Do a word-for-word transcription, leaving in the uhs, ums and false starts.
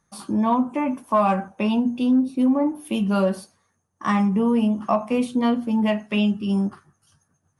Noted for painting human figures and doing occasional finger painting.